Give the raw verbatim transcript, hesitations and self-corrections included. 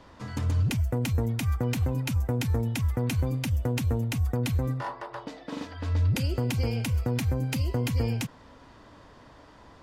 D J D J